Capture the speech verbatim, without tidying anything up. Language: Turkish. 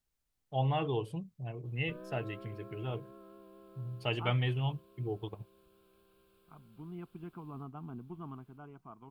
Onlar da olsun. Yani niye sadece ikimiz yapıyoruz abi? Sadece ben Abi, mezun oldum gibi okuldan. abi bunu yapacak olan adam hani bu zamana kadar yapardı.